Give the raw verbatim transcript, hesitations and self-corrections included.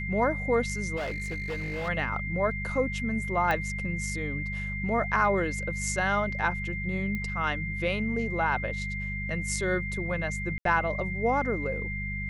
More horses' legs have been worn out, more coachmen's lives consumed, more hours of sound afternoon time vainly lavished than served to win us the Battle of Waterloo.